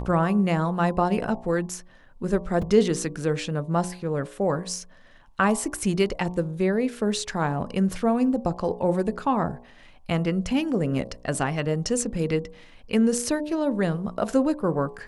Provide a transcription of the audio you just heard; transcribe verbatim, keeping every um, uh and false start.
Drawing now my body upwards with a prodigious exertion of muscular force, I succeeded at the very first trial in throwing the buckle over the car and entangling it, as I had anticipated, in the circular rim of the wickerwork.